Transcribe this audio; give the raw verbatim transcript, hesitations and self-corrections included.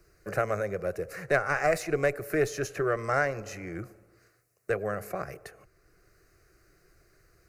every time I think about that. Now, I ask you to make a fist just to remind you that we're in a fight.